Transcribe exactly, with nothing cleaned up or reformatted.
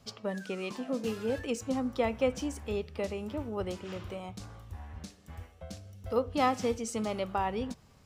बन के रेडी हो गई है। तो इसमें हम क्या क्या चीज़ ऐड करेंगे वो देख लेते हैं। तो प्याज है जिसे मैंने बारीक